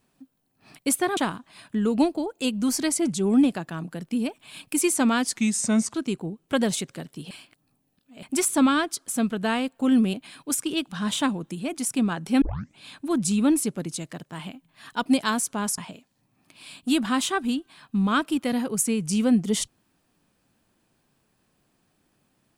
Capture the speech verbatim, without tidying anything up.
इस तरह भाषा लोगों को एक दूसरे से जोड़ने का काम करती है, किसी समाज की संस्कृति को प्रदर्शित करती है। जिस समाज, संप्रदाय, कुल में उसकी एक भाषा होती है जिसके माध्यम वो जीवन से परिचय करता है, अपने आसपास है। ये भाषा भी माँ की तरह उसे जीवन दृष्टि